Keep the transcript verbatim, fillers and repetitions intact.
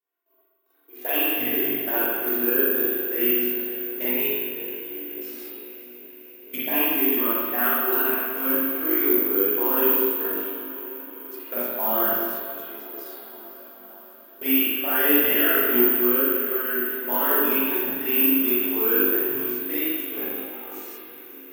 Thank you that you have preserved us against any. We thank you to understand and heard through your word by your Spirit. That's honest, Jesus. We pray there of your word through my weakness and these big words that you speak with us.